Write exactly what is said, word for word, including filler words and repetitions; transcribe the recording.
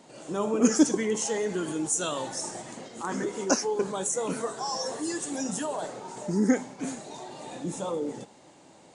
No one is to be ashamed of themselves. I'm making a fool of myself for all of you to enjoy. You fellas.